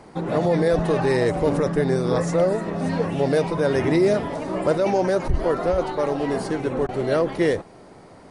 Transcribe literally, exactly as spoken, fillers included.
É um momento de confraternização, um momento de alegria, mas é um momento importante para o município de Porto União que